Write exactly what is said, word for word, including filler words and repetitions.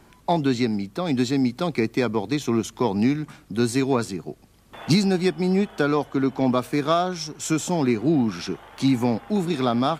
en deuxième mi-temps. Une deuxième mi-temps qui a été abordée sur le score nul de zéro à zéro. dix-neuvième minute, alors que le combat fait rage, ce sont les Rouges qui vont ouvrir la marque